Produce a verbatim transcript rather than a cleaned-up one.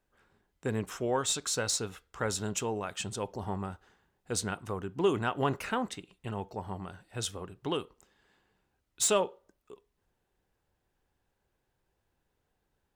that in four successive presidential elections, Oklahoma has not voted blue. Not one county in Oklahoma has voted blue. So